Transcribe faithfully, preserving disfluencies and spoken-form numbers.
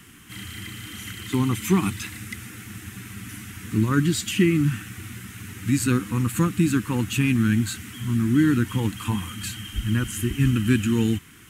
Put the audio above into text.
So on the front, the largest chain, these are, on the front these are called chain rings, on the rear they're called cogs, and that's the individual